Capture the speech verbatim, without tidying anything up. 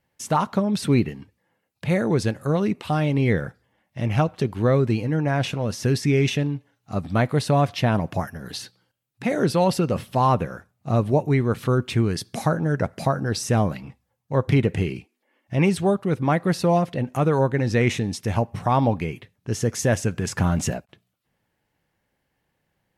Stockholm, Sweden. Per was an early pioneer and helped to grow the International Association of Microsoft Channel Partners. Per is also the father of what we refer to as partner-to-partner selling, or P two P, and he's worked with Microsoft and other organizations to help promulgate the success of this concept.